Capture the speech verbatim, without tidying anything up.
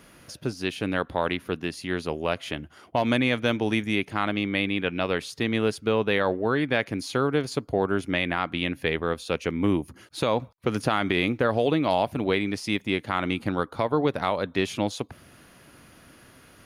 position their party for this year's election. While many of them believe the economy may need another stimulus bill, they are worried that conservative supporters may not be in favor of such a move. So, for the time being, they're holding off and waiting to see if the economy can recover without additional support.